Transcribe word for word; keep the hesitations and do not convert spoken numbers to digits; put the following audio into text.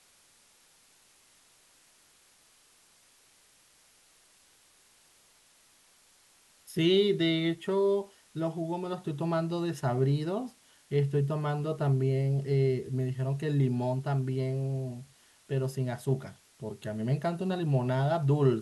Sí, de hecho, los jugos me los estoy tomando desabridos. Estoy tomando también, eh, me dijeron que el limón también, pero sin azúcar, porque a mí me encanta una limonada dulce.